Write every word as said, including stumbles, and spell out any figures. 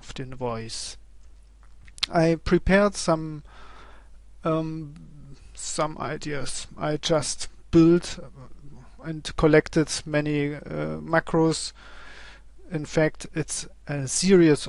of the invoice. I prepared some um, some ideas. I just built and collected many uh, macros. In fact, it's a series